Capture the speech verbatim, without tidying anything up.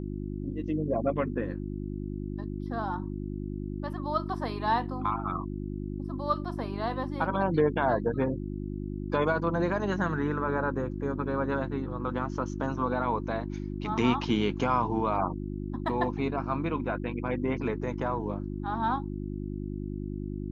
ये चीजें ज्यादा पढ़ते हैं। अच्छा, वैसे बोल तो सही रहा है तू। हाँ। वैसे बोल तो सही रहा है वैसे, एक अरे मैंने देखा है, जैसे कई बार तूने देखा नहीं, जैसे हम रील वगैरह देखते हो तो कई बार जब ऐसे ही मतलब जहाँ सस्पेंस वगैरह होता है कि हाँ हाँ देखिए क्या हुआ, तो फिर हम भी रुक जाते हैं कि भाई देख लेते हैं क्या हुआ। हाँ हाँ।